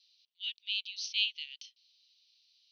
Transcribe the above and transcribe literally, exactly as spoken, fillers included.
What made you say that?